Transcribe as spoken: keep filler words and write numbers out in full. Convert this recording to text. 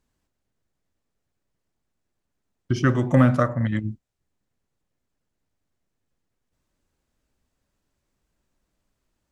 Você chegou a comentar comigo.